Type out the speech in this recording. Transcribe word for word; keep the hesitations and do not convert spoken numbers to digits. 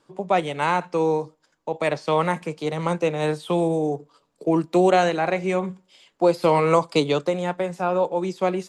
vallenatos o personas que quieren mantener su cultura de la región, pues son los que yo tenía pensado o visualizado